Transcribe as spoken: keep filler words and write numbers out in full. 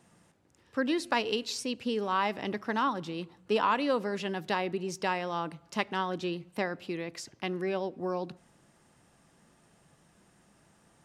Produced by H C P Live Endocrinology, the audio version of Diabetes Dialogue, Technology, Therapeutics, and Real-World